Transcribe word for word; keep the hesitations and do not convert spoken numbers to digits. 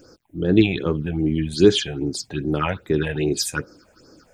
Many of the musicians did not get any set